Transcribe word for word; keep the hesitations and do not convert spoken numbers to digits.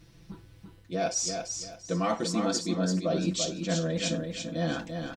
Yes, yes, yes. Democracy, Democracy must be learned by each generation. generation. Yeah, yeah.